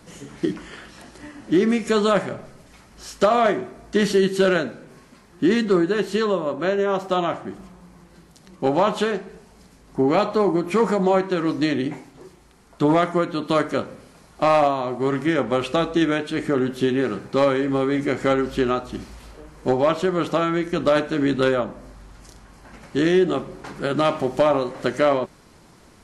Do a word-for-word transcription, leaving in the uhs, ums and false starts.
І ми казаха, ставай, ти си и царен. И дойде сила в мене, аз станах ми. Обаче, когато го чуха моите роднини, това, което той каза, а, Горгия, баща ти вече халюцинира. Той има, вика, халюцинации. Обаче баща ми вика, дайте ми да ям. И на една попара такава